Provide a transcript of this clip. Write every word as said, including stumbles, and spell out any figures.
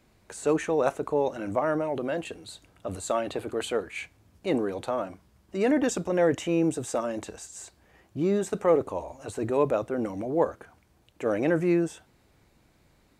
social, ethical, and environmental dimensions of the scientific research in real time. The interdisciplinary teams of scientists use the protocol as they go about their normal work, during interviews,